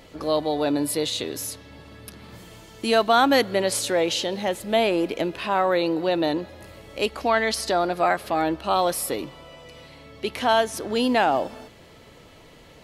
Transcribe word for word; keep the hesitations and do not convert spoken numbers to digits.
global women's issues. The Obama administration has made empowering women a cornerstone of our foreign policy because we know